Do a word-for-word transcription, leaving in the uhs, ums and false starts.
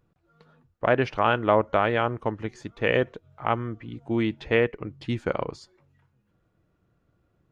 Beide strahlen laut Dayan Komplexität, Ambiguität und Tiefe aus.